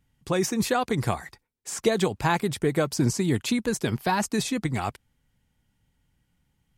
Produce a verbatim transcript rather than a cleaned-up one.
Place in shopping cart. Schedule package pickups and see your cheapest and fastest shipping options.